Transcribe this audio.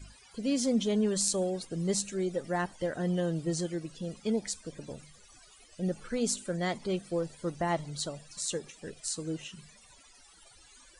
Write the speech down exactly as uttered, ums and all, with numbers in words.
To these ingenuous souls, the mystery that wrapped their unknown visitor became inexplicable, and the priest from that day forth forbade himself to search for its solution.